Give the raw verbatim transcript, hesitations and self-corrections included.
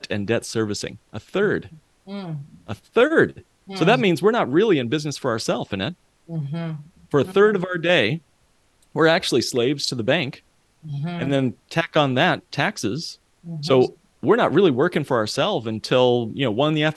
and debt servicing. A third. Mm. A third. Mm. So that means we're not really in business for ourselves, Annette. Mm-hmm. For a third of our day, we're actually slaves to the bank. Mm-hmm. And then tack on that taxes. Mm-hmm. So we're not really working for ourselves until, you know, one in the